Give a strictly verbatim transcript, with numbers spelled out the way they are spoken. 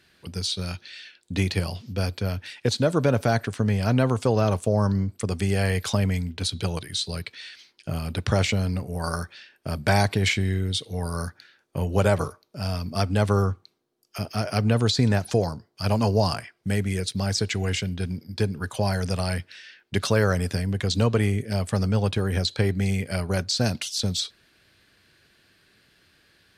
with this uh, detail, but uh, it's never been a factor for me. I never filled out a form for the V A claiming disabilities like uh, depression or uh, back issues or uh, whatever. Um, I've never, uh, I, I've never seen that form. I don't know why. Maybe it's my situation didn't didn't require that I declare anything, because nobody uh, from the military has paid me a red cent since